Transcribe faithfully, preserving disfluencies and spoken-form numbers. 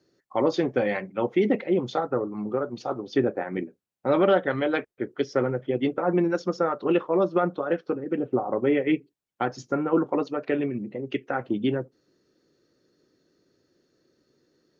خلاص أنت يعني لو في إيدك أي مساعدة والّا مجرد مساعدة بسيطة تعملها. أنا برضه هاكمّل لك القصة اللي أنا فيها دي، أنت واحد من الناس مثلًا هتقول لي خلاص بقى أنتم عرفتوا العيب اللي في العربية إيه، هتستناه، أقول له خلاص بقى كلم الميكانيكي بتاعك ييجي لك.